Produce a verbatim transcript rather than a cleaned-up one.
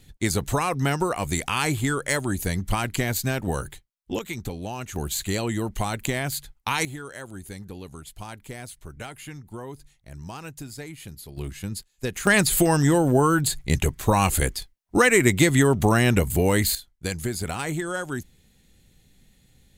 is a proud member of the I Hear Everything Podcast Network. Looking to launch or scale your podcast? I Hear Everything delivers podcast production, growth, and monetization solutions that transform your words into profit. Ready to give your brand a voice? Then visit I Hear Everything.